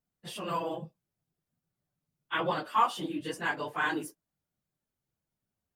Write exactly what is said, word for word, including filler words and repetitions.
I want to caution you, just not go find these